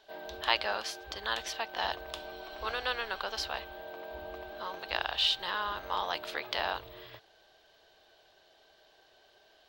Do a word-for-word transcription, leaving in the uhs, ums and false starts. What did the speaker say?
Hi, ghost. Did not expect that. Oh, no, no, no, no. Go this way. Oh my gosh. Now I'm all, like, freaked out.